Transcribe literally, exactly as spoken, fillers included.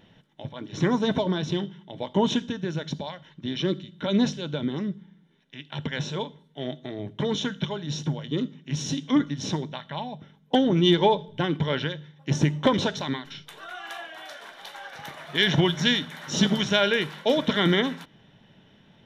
On va prendre des séances d'information, on va consulter des experts, des gens qui connaissent le domaine, et après ça, on, on consultera les citoyens, et si eux, ils sont d'accord, on ira dans le projet, et c'est comme ça que ça marche. Et je vous le dis, si vous allez autrement,